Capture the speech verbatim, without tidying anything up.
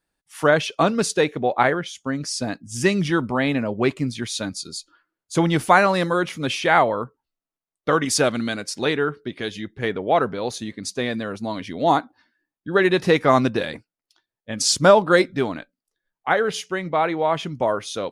fresh, unmistakable Irish Spring scent zings your brain and awakens your senses. So when you finally emerge from the shower, thirty-seven minutes later, because you pay the water bill so you can stay in there as long as you want, you're ready to take on the day and smell great doing it. Irish Spring Body Wash and Bar Soap.